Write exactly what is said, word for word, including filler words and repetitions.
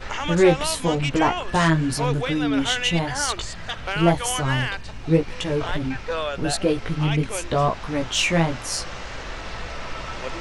ribs form black bands on the greenish chest. The left side, ripped open, was gaping amidst dark red shreds.